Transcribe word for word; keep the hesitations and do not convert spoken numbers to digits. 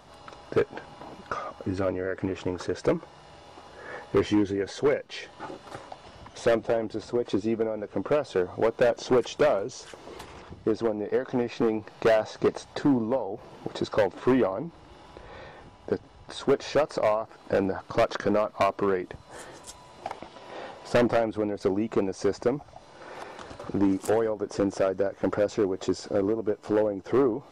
that is on your air conditioning system, there's usually a switch. Sometimes the switch is even on the compressor. What that switch does is when the air conditioning gas gets too low, which is called freon, the switch shuts off and the clutch cannot operate. Sometimes when there's a leak in the system, the oil that's inside that compressor, which is a little bit flowing through,